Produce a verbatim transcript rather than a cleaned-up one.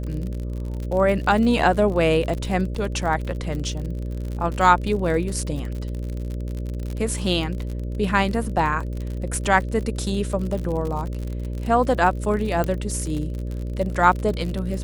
button, or in any other way attempt to attract attention, I'll drop you where you stand." His hand, behind his back, extracted the key from the door lock, held it up for the other to see, then dropped it into his